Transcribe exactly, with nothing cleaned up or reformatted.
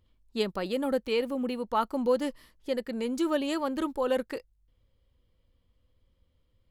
என் பையனோட தேர்வு முடிவு பாக்கும்போது எனக்கு நெஞ்சு வலியே வந்துரும் போல இருக்கு.